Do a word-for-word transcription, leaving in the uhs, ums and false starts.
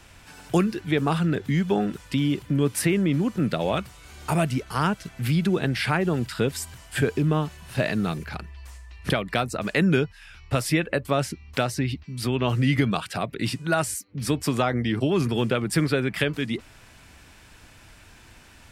Und wir machen eine Übung, die nur zehn Minuten dauert, aber die Art, wie du Entscheidungen triffst, für immer verändern kann. Ja, und ganz am Ende passiert etwas, das ich so noch nie gemacht habe. Ich lasse sozusagen die Hosen runter, beziehungsweise krempel die